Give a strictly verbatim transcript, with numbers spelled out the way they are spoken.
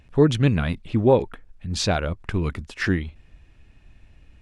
Towards midnight he woke and sat up to look at the tree.